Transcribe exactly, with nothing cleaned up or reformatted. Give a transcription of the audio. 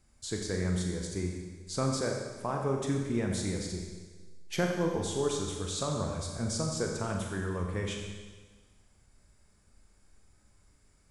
six A M C S T, sunset, five oh two P M C S T. Check local sources for sunrise and sunset times for your location.